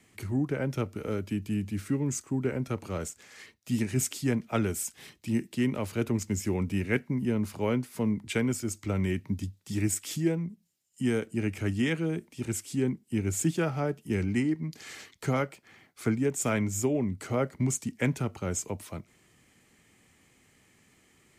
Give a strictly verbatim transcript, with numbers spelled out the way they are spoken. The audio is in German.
Crew der Enter- die, die, die Führungscrew der Enterprise, die riskieren alles. Die gehen auf Rettungsmissionen, die retten ihren Freund vom Genesis-Planeten, die, die riskieren ihr, ihre Karriere, die riskieren ihre Sicherheit, ihr Leben. Kirk verliert seinen Sohn. Kirk muss die Enterprise opfern.